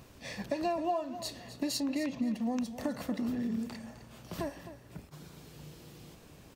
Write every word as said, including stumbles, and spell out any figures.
And I want this engagement runs perfectly.